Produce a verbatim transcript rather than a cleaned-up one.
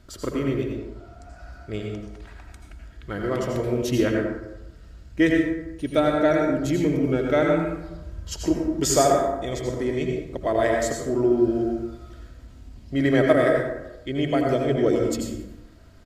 seperti ini nih. Nih. Nah, ini langsung mengunci ya. Oke, kita akan uji menggunakan skrup besar yang seperti ini, kepala yang sepuluh milimeter ya. Ini panjangnya dua inci.